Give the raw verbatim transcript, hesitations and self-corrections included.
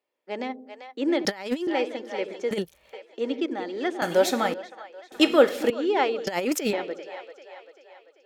അങ്ങനെ ഇന്ന് driving licence ലഭിച്ചതിൽ എനിക്ക് നല്ല സന്തോഷമായി. ഇപ്പോൾ ഫ്രീ ആയി ഡ്രൈവ് ചെയ്യാൻ പറ്റും.